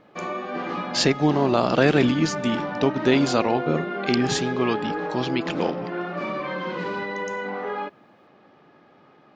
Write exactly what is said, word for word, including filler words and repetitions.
Seguono la re-release di Dog Days Are Over e il singolo di Cosmic Love.